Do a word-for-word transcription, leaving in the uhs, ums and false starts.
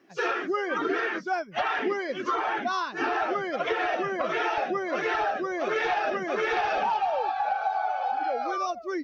win, seven, win, nine, win, win, win, win, win. Win on three.